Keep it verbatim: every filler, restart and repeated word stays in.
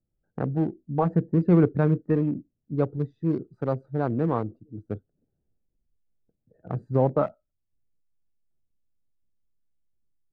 Ya bu bahsettiğin şey böyle piramitlerin yapılışı sırası falan değil mi antik Mısır? Ya siz orada